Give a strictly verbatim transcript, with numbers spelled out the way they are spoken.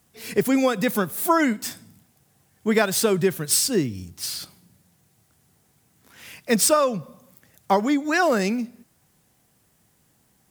If we want different fruit, we got to sow different seeds. And so, are we willing